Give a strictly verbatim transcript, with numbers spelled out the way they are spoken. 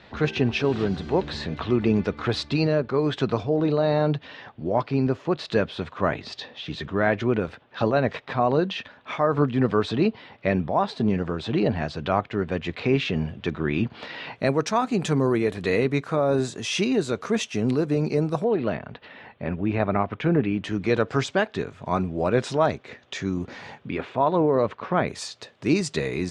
Christian children's books, including the Christina Goes to the Holy Land, Walking the Footsteps of Christ. She's a graduate of Hellenic College, Harvard University, and Boston University, and has a Doctor of Education degree. And we're talking to Maria today because she is a Christian living in the Holy Land. And we have an opportunity to get a perspective on what it's like to be a follower of Christ these days